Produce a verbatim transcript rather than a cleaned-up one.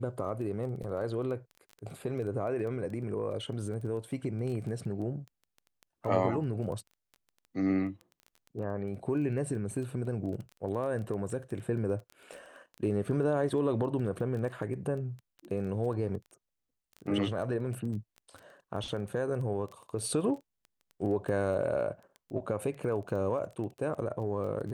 ده بتاع عادل امام. يعني عايز اقول لك الفيلم ده بتاع عادل امام القديم اللي هو شمس الزناتي دوت، فيه كميه ناس نجوم، هم اه. كلهم نجوم اصلا. امم. يعني كل الناس اللي مثلت الفيلم ده نجوم والله. انت لو مسكت الفيلم ده، لان الفيلم ده عايز اقول لك برضو من الافلام الناجحه جدا، لان هو جامد. مش امم. عشان عادل امام فيه، عشان فعلا هو قصته وك وكفكره وكوقت وبتاع، لا هو